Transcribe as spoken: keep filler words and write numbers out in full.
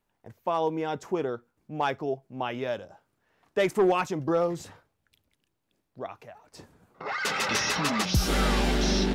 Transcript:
And follow me on Twitter, Michael Mayetta. Thanks for watching, bros. Rock out.